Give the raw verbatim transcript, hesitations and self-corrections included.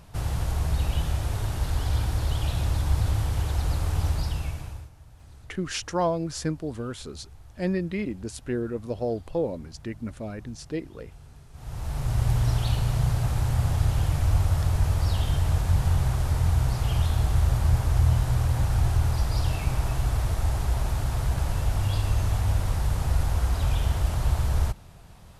Two strong, simple verses, and indeed the spirit of the whole poem is dignified and stately.